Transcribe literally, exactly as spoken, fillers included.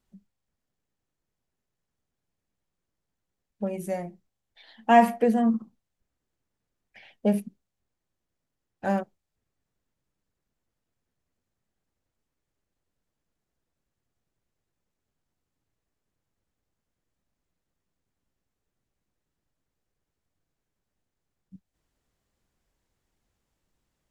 Pois é. Ah, eu fico pensando. eu fico- ah,